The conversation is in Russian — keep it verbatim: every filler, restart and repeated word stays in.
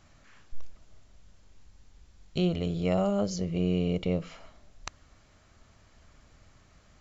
илья зверев